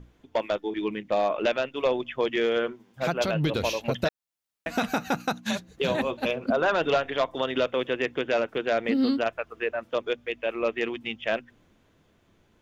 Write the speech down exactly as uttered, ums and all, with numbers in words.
jobban megújul, mint a levendula, úgyhogy hát, hát csak büdös. Most... Jó, oké. A levendulánk is akkor van illata, hogy azért közel-közel mész mm-hmm. hozzá, tehát azért nem tudom, öt méterről azért úgy nincsen.